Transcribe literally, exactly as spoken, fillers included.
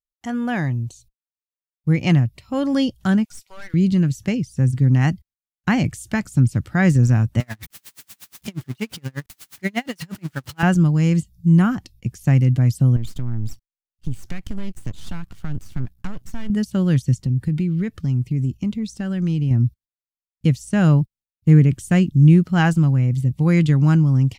and learns. We're in a totally unexplored region of space, says Gurnett. I expect some surprises out there. In particular, Gurnett is hoping for plasma waves not excited by solar storms. He speculates that shock fronts from outside the solar system could be rippling through the interstellar medium. If so, they would excite new plasma waves that Voyager one will encounter